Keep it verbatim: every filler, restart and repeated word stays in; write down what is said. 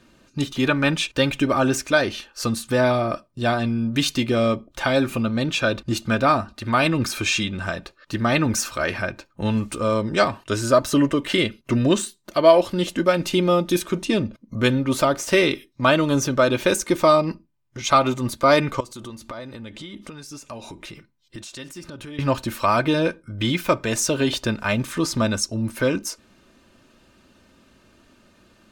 Nicht jeder Mensch denkt über alles gleich, sonst wäre ja ein wichtiger Teil von der Menschheit nicht mehr da. Die Meinungsverschiedenheit, die Meinungsfreiheit. Und ähm, ja, das ist absolut okay. Du musst aber auch nicht über ein Thema diskutieren. Wenn du sagst, hey, Meinungen sind beide festgefahren, schadet uns beiden, kostet uns beiden Energie, dann ist es auch okay. Jetzt stellt sich natürlich noch die Frage, wie verbessere ich den Einfluss meines Umfelds?